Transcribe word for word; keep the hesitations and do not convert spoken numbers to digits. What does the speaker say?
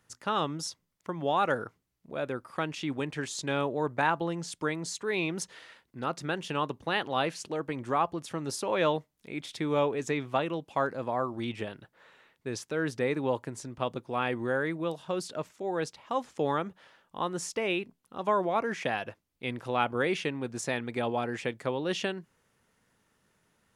comes from water, whether crunchy winter snow or babbling spring streams, not to mention all the plant life slurping droplets from the soil. H two O is a vital part of our region. This Thursday, the Wilkinson Public Library will host a forest health forum on the state of our watershed in collaboration with the San Miguel Watershed Coalition